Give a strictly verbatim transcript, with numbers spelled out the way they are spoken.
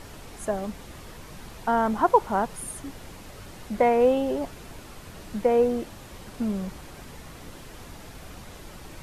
So, um, Hufflepuffs, they, they, hmm.